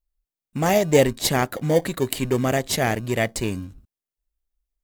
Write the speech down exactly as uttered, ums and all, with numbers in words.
Mae dher chak ma okiko kido marachar gi rateng'.